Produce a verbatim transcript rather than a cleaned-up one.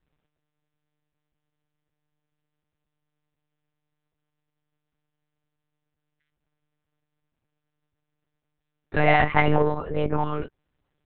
对，还有那种